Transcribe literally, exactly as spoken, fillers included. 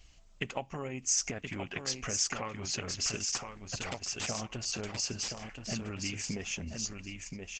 It operates scheduled it operates express cargo services, cargo services, charter services, and relief missions. And relief missions.